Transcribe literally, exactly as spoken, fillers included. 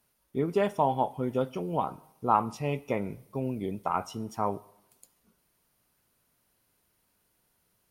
表姐放學去左中環纜車徑公園打韆鞦